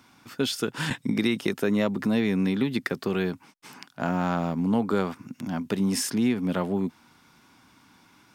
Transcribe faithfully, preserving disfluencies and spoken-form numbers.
Потому что греки — это необыкновенные люди, которые много принесли в мировую